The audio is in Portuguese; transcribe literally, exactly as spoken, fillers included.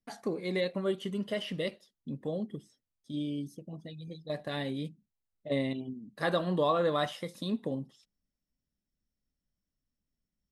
gasto, ele é convertido em cashback, em pontos, que você consegue resgatar aí. É, cada um dólar eu acho que é cem pontos.